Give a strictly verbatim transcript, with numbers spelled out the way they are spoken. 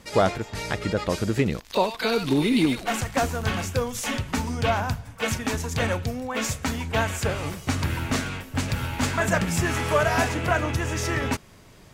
quatro, aqui da Toca do Vinil. Toca do Vinil. Essa casa não é mais tão segura, e as crianças querem alguma explicação. Mas é preciso coragem pra não desistir.